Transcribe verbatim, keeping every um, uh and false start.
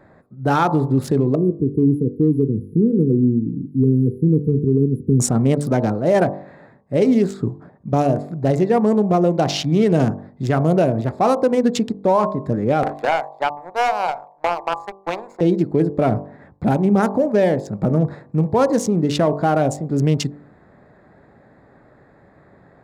dados do celular, porque isso é coisa da China, e, e a China controlando os pensamentos da galera, é isso. Ba- Daí você já manda um balão da China, já manda, já fala também do TikTok, tá ligado? Já, já manda uma, uma sequência aí de coisa pra, pra animar a conversa, pra não, não pode assim deixar o cara simplesmente